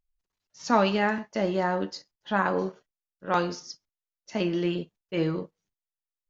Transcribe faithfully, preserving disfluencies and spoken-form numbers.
Soia, deuawd, prawf, roes, teulu, byw.